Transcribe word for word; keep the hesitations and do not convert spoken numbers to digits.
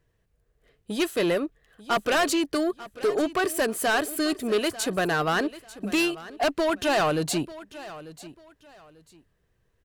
یہِ فِلم اپراجیتو تہٕ اُپر سنسار سۭتۍ مِلِتھ چھِ بناوان دی اپو ٹرائیلوجی۔